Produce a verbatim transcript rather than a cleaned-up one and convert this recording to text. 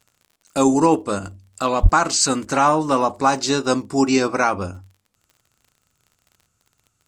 Europa, a la part central de la platja d'Empuriabrava.